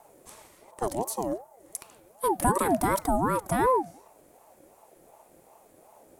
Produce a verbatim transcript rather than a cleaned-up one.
Powiedz, én programtartó voltam?